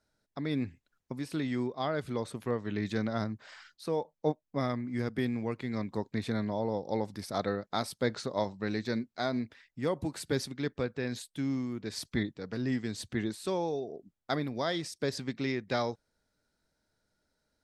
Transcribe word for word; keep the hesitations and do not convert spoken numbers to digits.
I mean, obviously you are a philosopher of religion, and so um, you have been working on cognition and all of, all of these other aspects of religion, and your book specifically pertains to the spirit, I believe in spirit. So, I mean, why specifically delve